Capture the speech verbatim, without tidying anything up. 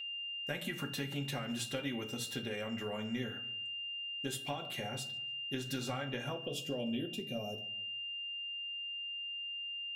Thank you for taking time to study with us today on Drawing Near. This podcast is designed to help us draw near to God